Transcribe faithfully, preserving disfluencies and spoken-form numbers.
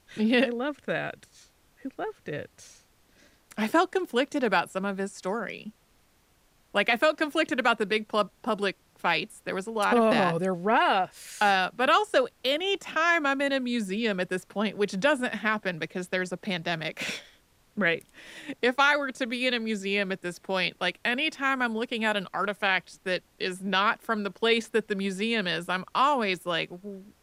Yeah, I loved that. I loved it. I felt conflicted about some of his story. Like, I felt conflicted about the big pub- public fights. There was a lot oh, of that. Oh, they're rough. Uh, but also, anytime I'm in a museum at this point, which doesn't happen because there's a pandemic. Right. If I were to be in a museum at this point, like, anytime I'm looking at an artifact that is not from the place that the museum is, I'm always like,